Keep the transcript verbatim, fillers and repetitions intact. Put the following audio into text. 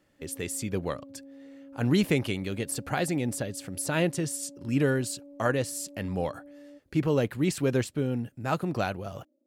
as they see the world. On Rethinking, you'll get surprising insights from scientists, leaders, artists, and more. People like Reese Witherspoon, Malcolm Gladwell,